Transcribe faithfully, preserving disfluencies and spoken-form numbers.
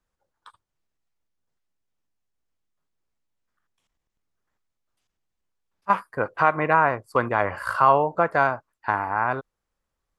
ถ้าเกิดพลาดไม่ได้ส่วนใหญ่เขาก็จะหา